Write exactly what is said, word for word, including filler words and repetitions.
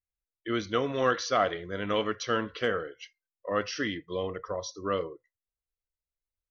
It was no more exciting than an overturned carriage or a tree blown across the road.